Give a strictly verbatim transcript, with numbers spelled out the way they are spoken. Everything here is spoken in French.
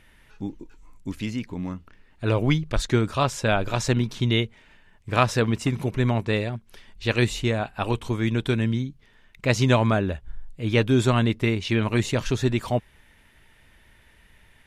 Ou, ou physique au moins. Alors oui, parce que grâce à, grâce à mes kinés, grâce à la médecine complémentaire, j'ai réussi à, à retrouver une autonomie quasi normale. Et il y a deux ans, un été, j'ai même réussi à rechausser des crampons.